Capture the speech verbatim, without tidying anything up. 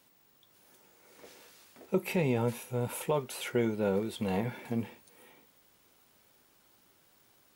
Okay, I've uh, flogged through those now, and